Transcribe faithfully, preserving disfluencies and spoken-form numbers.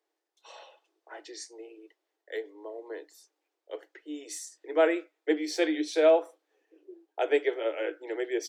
I just need a moment of peace. Anybody? Maybe you said it yourself. I think of, uh, you know, maybe a